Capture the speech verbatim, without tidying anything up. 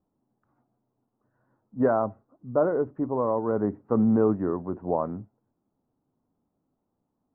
Yeah, better if people are already familiar with one.